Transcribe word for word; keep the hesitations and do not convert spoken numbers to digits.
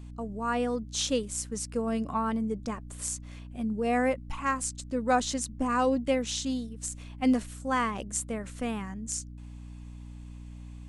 A wild chase was going on in the depths, and where it passed the rushes bowed their sheaves, and the flags their fans.